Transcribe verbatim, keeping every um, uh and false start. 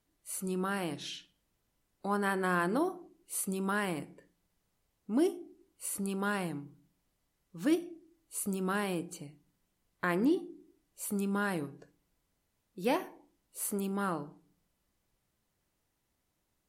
снимаешь. Он, она, оно снимает. Мы снимаем. Вы снимаете. Они снимают. Я снимал.